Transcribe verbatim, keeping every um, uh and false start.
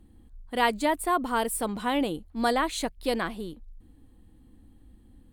राज्याचा भार संभाळणे मला शक्य नाही.